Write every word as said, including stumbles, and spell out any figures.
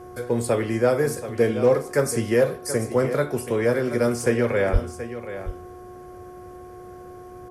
responsabilidades del Lord Canciller se encuentra custodiar el Gran Sello Real.